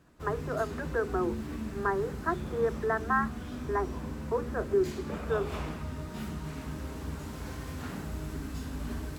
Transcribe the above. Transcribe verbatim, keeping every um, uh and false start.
máy siêu âm nước tơ màu, máy phát tia plasma lạnh hỗ trợ điều trị vết thương.